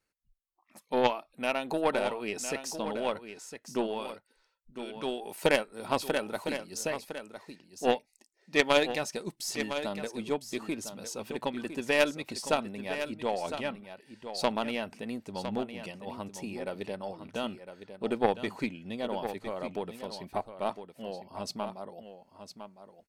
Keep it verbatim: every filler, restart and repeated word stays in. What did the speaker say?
Och när han går där och är sexton år, då, då, då föräldrar, hans föräldrar skiljer sig. Hans föräldrar skiljer sig. Och det var en ganska uppslitande och jobbig skilsmässa, för det kom lite väl mycket sanningar i dagen som han egentligen inte var mogen att hantera vid den åldern. Och det var beskyllningar då han fick höra både från sin pappa och hans mamma då.